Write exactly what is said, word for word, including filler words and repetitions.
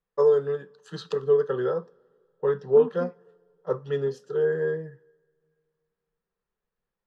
En un, fui supervisor de calidad, Quality Volca, okay. Administré